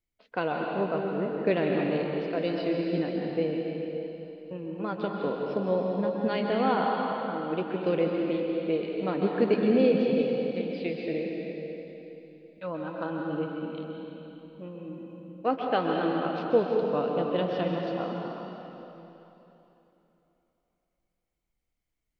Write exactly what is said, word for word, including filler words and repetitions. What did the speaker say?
からごがつぐらいまでしか練習できないので、うん、まあちょっとその夏の間はあの陸トレって言って、まあ、陸でイメージで練習するような感じですね。うん、脇さんはなんかスポーツとかやってらっしゃいました？